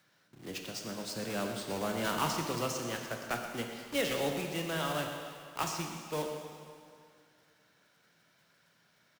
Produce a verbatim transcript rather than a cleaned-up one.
nešťastného seriálu Slovania. Asi to zase nejak tak taktne, nie že obídeme, ale asi to